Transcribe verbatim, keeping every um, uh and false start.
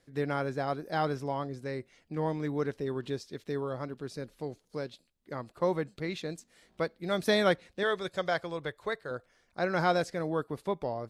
They're not as out out as long as they normally would if they were just if they were one hundred percent full-fledged um, COVID patients. But you know what I'm saying? Like they're able to come back a little bit quicker. I don't know how that's going to work with football.